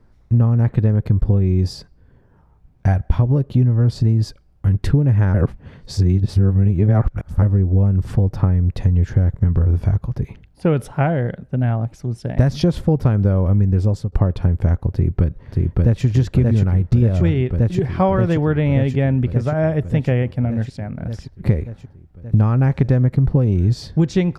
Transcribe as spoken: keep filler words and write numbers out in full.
non-academic employees at public universities and two and a half seats for every one full-time tenure track member of the faculty. So it's higher than Alex was saying. That's just full-time, though. I mean, there's also part-time faculty, but but that should just give you an idea. Wait, that should, how are they wording it again? Because I, I think I can understand this. Okay, non-academic employees, which inc-